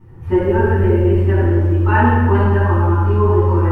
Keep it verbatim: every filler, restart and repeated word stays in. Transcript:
Exterior de la iglesia principal cuenta con motivos decorativos.